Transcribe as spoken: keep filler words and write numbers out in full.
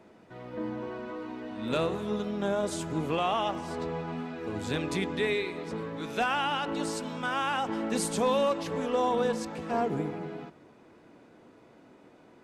Loveliness we've lost, those empty days without your smile, this torch we'll always carry.